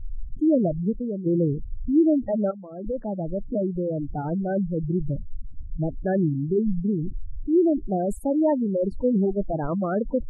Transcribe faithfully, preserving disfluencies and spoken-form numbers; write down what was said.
ಶಕ್ತಿಯ ಲಭ್ಯತೆಯ ಮೇಲೆ ಈವೆಂಟ್ ಅನ್ನ ಮಾಡಬೇಕಾದ ಅಗತ್ಯ ಇದೆ ಅಂತ ನಾನು ಹೆದರಿದ್ದೆ. ಮತ್ತು ನಾನು ಹಿಂದೆ ಇದ್ರು ಈವೆಂಟ್ನ ಸರಿಯಾಗಿ ನಡೆಸ್ಕೊಂಡು ಹೋಗೋ ಥರ ಮಾಡ್ಕೊತೀನಿ.